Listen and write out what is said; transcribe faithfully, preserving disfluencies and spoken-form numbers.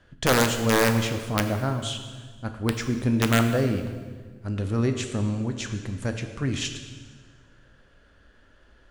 Tell us where we shall find a house at which we can demand aid, and a village from which we can fetch a priest.